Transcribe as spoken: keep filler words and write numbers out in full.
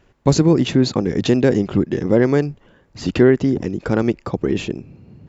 Possible issues on the agenda include the environment, security and economic cooperation.